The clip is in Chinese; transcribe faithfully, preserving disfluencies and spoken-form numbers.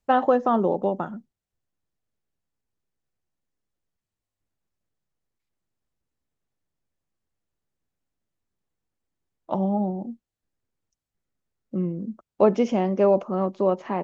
饭会放萝卜吗？哦，嗯，我之前给我朋友做菜，